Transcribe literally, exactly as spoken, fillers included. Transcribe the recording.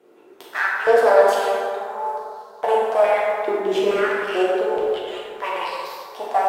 Ambil salah satu perintah yang diberikan, yaitu pada kita